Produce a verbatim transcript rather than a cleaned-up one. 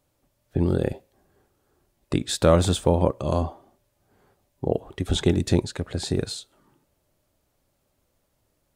finde ud af dels størrelsesforhold og hvor de forskellige ting skal placeres.